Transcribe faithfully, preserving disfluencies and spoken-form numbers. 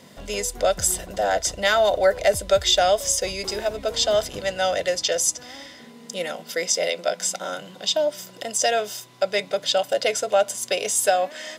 these books that now work as a bookshelf, so you do have a bookshelf even though it is just, you know, freestanding books on a shelf instead of a big bookshelf that takes up lots of space. So